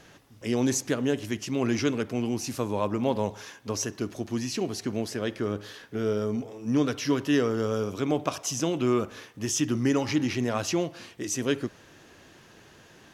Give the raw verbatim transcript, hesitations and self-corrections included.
Et on espère bien qu'effectivement les jeunes répondront aussi favorablement dans, dans cette proposition, parce que bon, c'est vrai que euh, nous on a toujours été euh, vraiment partisans de, d'essayer de mélanger les générations, et c'est vrai que